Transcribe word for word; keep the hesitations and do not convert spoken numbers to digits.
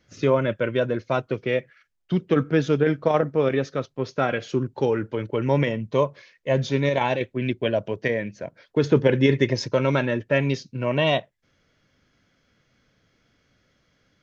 per via del fatto che tutto il peso del corpo riesco a spostare sul colpo in quel momento e a generare quindi quella potenza. Questo per dirti che secondo me nel tennis non è